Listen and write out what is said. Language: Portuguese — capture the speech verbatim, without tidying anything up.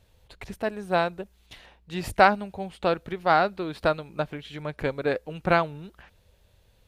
cristalizada de estar num consultório privado, estar no, na frente de uma câmera um para um,